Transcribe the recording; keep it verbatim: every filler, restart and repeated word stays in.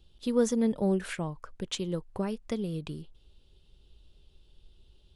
He was in an old frock, but she looked quite the lady.